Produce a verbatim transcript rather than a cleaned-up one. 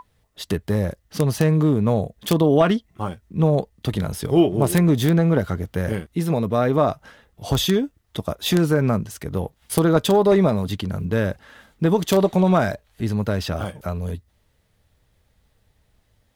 してて、その遷宮のちょうど終わりの時なんですよ、はい、まあ、遷宮じゅうねんぐらいかけて、ええ、出雲の場合は補修とか修繕なんですけど、それがちょうど今の時期なんで、で僕ちょうどこの前出雲大社、はい、あの